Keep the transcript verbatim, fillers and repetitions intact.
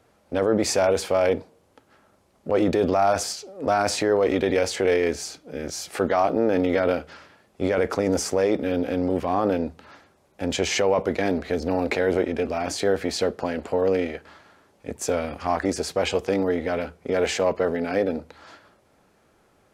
Never be satisfied. What you did last last year, what you did yesterday is is forgotten, and you gotta you gotta clean the slate and, and move on and and just show up again, because no one cares what you did last year. If you start playing poorly, it's uh, hockey's a special thing where you gotta you gotta show up every night and